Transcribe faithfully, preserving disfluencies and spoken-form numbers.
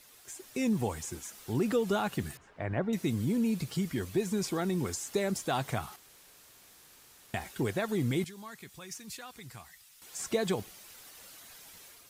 invoices, legal documents, and everything you need to keep your business running with Stamps dot com. Act with every major marketplace and shopping cart. Schedule